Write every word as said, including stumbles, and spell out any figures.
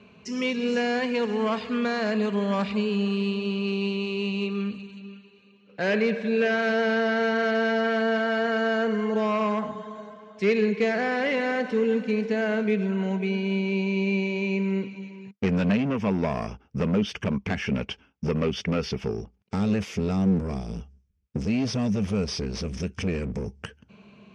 بسم الله الرحمن الرحيم ألف لام را تلك آيات الكتاب المبين. In the name of Allah, the most compassionate, the most merciful. Alif Lam Ra. These are the verses of the clear book.